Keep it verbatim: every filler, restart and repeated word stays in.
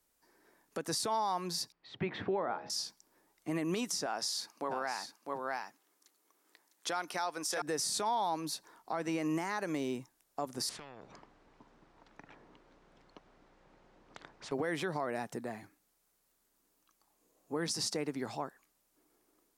But the Psalms speaks for us, and it meets us where yes. we're at, where we're at. John Calvin said this, Psalms are the anatomy of the soul. So where's your heart at today? Where's the state of your heart?